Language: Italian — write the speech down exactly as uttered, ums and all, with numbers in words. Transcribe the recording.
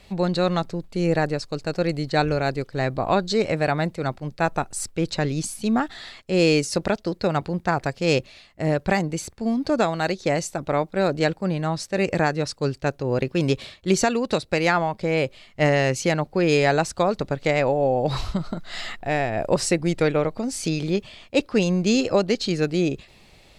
Buongiorno a tutti i radioascoltatori di Giallo Radio Club. Oggi è veramente una puntata specialissima e soprattutto è una puntata che eh, prende spunto da una richiesta proprio di alcuni nostri radioascoltatori. Quindi li saluto, speriamo che eh, siano qui all'ascolto perché ho, eh, ho seguito i loro consigli e quindi ho deciso di